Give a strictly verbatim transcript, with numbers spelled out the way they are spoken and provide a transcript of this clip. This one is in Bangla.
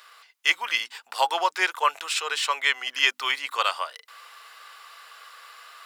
এগুলি ভগবতের কণ্ঠস্বরের সঙ্গে মিলিয়ে তৈরি করা হয়।